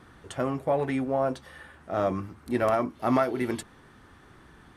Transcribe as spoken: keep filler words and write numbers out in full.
tone quality you want. Um, you know, I, I might would even